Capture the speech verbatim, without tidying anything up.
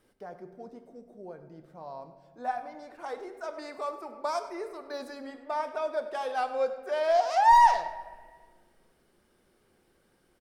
แกคือผู้ที่คู่ควรดีพร้อมและไม่มีใครที่จะมีความสุขมากที่สุดในชีวิตมากเท่ากับแกละโมเจ